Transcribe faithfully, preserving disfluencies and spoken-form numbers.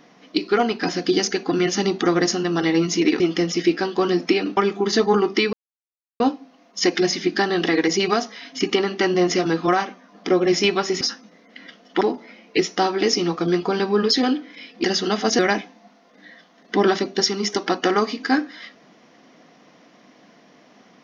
y crónicas, aquellas que comienzan y progresan de manera insidiosa, se intensifican con el tiempo. Por el curso evolutivo se clasifican en regresivas si tienen tendencia a mejorar, progresivas y estables si no cambian con la evolución y tras una fase de orar. Por la afectación histopatológica